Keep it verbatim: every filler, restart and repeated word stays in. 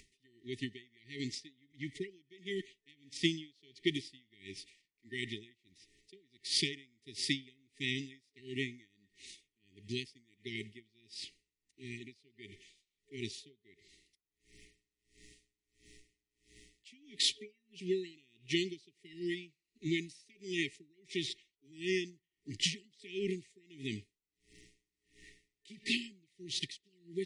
with your baby. I haven't seen you. You've probably been here. I haven't seen you, so it's good to see you guys. Congratulations. It's always exciting to see young families starting and uh, the blessing that God gives us. And it's so good. God is so good. Two explorers were on a jungle safari when suddenly a ferocious lion jumps out in front of them. Keep calm, the first explorer